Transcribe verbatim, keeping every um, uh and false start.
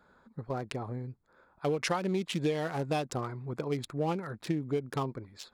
replied Calhoun. I will try to meet you there at that time with at least one or two good companies.